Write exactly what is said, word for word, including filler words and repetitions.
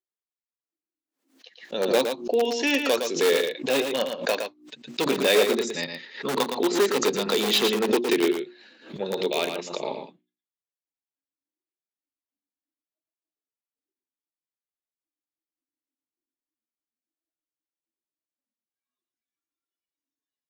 なんか学校生活で大、まあ、学特に大学ですねの学校生活でなんか印象に残ってるものとかありますか？